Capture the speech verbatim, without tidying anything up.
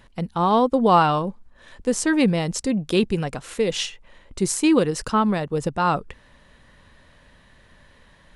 And all the while, the surveyman stood gaping like a fish to see what his comrade was about.